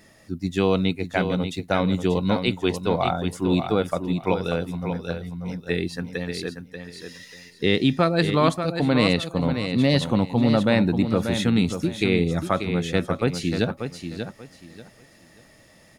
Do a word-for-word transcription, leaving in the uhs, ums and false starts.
tutti i giorni, che cambiano città ogni giorno, e questo ha influito e fatto implodere fondamentalmente i Sentenced. Eh, I Paradise Lost come ne escono? Ne escono come una band di professionisti che ha fatto una scelta precisa